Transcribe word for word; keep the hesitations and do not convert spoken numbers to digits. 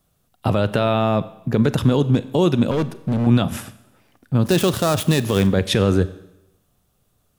אבל אתה גם בטח מאוד מאוד מאוד ממונף. ואני רוצה לשאול אותך שני דברים בהקשר הזה.